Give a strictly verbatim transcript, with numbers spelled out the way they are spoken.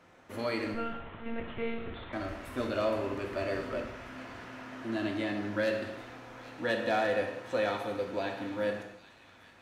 void in the, in the cage. Kind of filled it out a little bit better, but and then again red red dye to play off of the black and red